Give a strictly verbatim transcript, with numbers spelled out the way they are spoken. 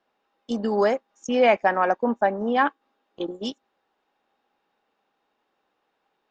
I due si recano alla compagnia e lì